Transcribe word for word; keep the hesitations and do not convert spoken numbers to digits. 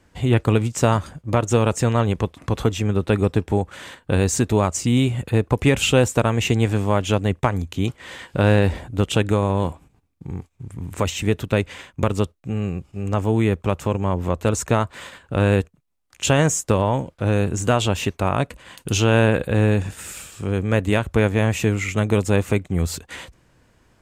jako Lewica bardzo racjonalnie pod, podchodzimy do tego typu e, sytuacji. E, po pierwsze, staramy się nie wywołać żadnej paniki, e, do czego właściwie tutaj bardzo m, nawołuje Platforma Obywatelska. E, często e, zdarza się tak, że e, w mediach pojawiają się różnego rodzaju fake newsy.